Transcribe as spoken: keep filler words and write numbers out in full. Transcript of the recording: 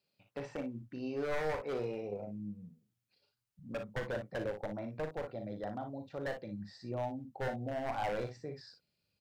En este sentido, eh, porque te lo comento porque me llama mucho la atención cómo a veces